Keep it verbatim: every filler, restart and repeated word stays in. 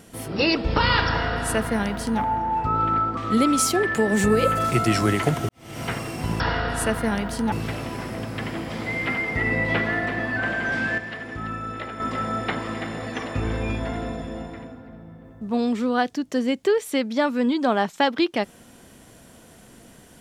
Et bam ! Ça fait un reptilien. L'émission pour jouer et déjouer les complots. Ça fait un reptilien. Bonjour à toutes et tous et bienvenue dans la fabrique à...